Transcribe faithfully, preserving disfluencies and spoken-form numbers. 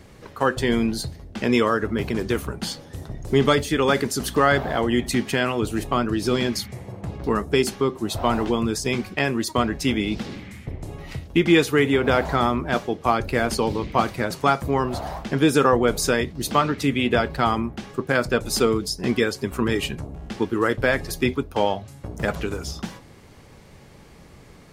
cartoons, and the art of making a difference. We invite you to like and subscribe. Our YouTube channel is Responder Resilience. We're on Facebook, Responder Wellness Incorporated, and Responder T V. B B S radio dot com, Apple Podcasts, all the podcast platforms, and visit our website, responder t v dot com, for past episodes and guest information. We'll be right back to speak with Paul after this.